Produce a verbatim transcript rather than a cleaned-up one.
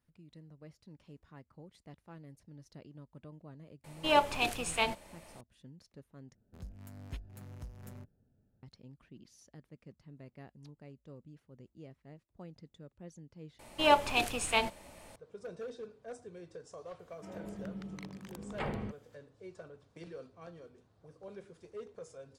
argued in the Western Cape High Court that Finance Minister Enoch Godongwana ignored tax options to fund that increase. Advocate Tembeka Ncukaitobi for the E F F pointed to a presentation. The presentation estimated South Africa's tax debt to be between seven hundred and eight hundred billion annually, with only fifty-eight percent